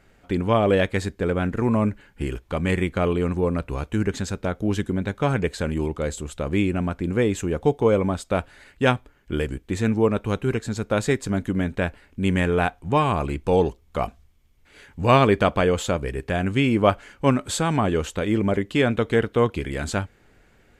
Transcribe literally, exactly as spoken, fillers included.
vaaleja käsittelevän runon Hilkka Merikallion vuonna tuhatyhdeksänsataakuusikymmentäkahdeksan julkaistusta Viina-Matin veisuja kokoelmasta ja levytti sen vuonna tuhatyhdeksänsataaseitsemänkymmentä nimellä Vaalipolkka. Vaalitapa, jossa vedetään viiva, on sama, josta Ilmari Kianto kertoo kirjansa